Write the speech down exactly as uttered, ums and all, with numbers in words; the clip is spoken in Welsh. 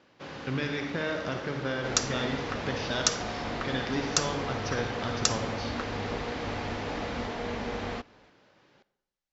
America ar gyfer iaith bellach genedlaethol ateb at hont.